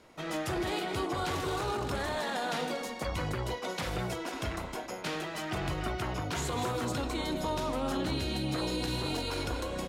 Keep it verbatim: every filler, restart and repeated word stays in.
Someone's looking for a lead.